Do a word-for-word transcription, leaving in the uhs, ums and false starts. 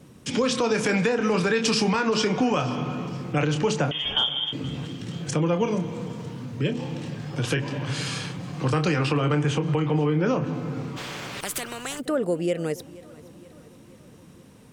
¿Dispuesto a defender los derechos humanos en Cuba? La respuesta. ¿Estamos de acuerdo? Bien, perfecto. Por tanto, ya no solamente voy como vendedor. Hasta el momento el gobierno es